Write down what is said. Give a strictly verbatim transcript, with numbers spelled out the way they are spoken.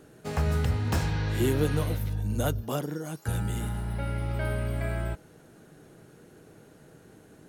И вновь над бараками